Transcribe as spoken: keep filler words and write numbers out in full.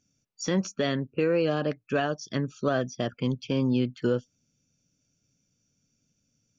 Since then, periodic droughts and floods have continued to affect